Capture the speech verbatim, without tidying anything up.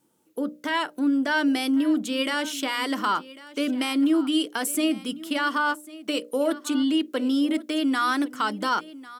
उत्थै उं'दा मैन्यू जेह्ड़ा शैल हा ते मैन्यू गी असें दिक्खेआ हा ते ओह् चिल्ली पनीर ते नान खाद्धा